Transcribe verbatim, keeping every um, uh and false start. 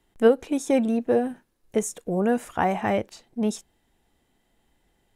Wirkliche Liebe ist ohne Freiheit nicht